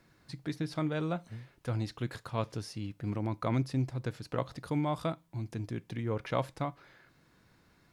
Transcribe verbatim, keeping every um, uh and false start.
Musikbusiness wollte. Mhm. Da hatte ich das Glück gehabt, dass ich beim Roman Gamenzin ein Praktikum machen durfte und dann dort drei Jahre geschafft habe.